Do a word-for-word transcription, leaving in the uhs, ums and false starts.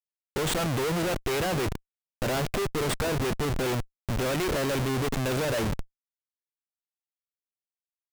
ਉਹ ਸੰਨ ਦੋ ਹਜ਼ਾਰ ਤੇਰਾਂ ਵਿੱਚ ਰਾਸ਼ਟਰੀ ਪੁਰਸਕਾਰ ਜੇਤੂ film Dolly L L B ਵਿੱਚ ਨਜ਼ਰ ਆਈ।